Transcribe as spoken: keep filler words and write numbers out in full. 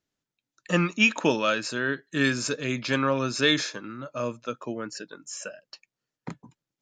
An equalizer is a generalization of the coincidence set.